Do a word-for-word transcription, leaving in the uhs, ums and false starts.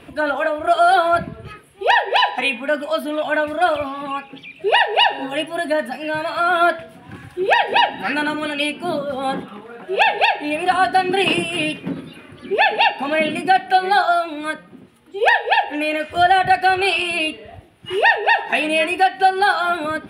गलोडवरोत हरिपुर गोसुलोडवरोत हरिपुर गजंगमात नंदनमुल नीकु ఏమిరా తండ్రి కొమల్ని గట్టల్లో నేను కోలాటకమి అయినేని గట్టల్లో